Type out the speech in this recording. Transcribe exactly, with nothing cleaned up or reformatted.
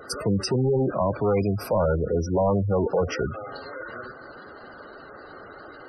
Its continually operating farm is Long Hill Orchard.